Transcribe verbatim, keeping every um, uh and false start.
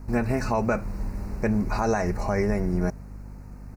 งั้นให้เขาแบบเป็นอะไรพอยต์อะไรอย่างนี้ไหม